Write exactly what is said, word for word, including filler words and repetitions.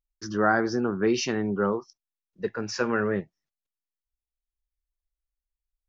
drives innovation and growth, the consumer wins.